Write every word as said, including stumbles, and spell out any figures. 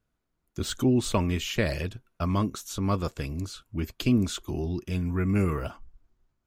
The school song is shared, amongst some other things, with King's School in Remuera.